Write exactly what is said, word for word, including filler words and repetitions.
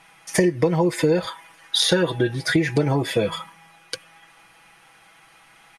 Estelle Bonhoeffer, sœur de Dietrich Bonhoeffer.